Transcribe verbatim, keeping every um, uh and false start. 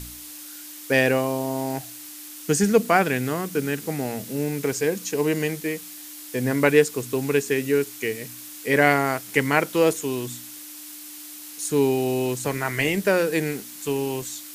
Pero, pues, es lo padre, ¿no? Tener como un research. Obviamente, tenían varias costumbres ellos que era quemar todas sus sus ornamentas en sus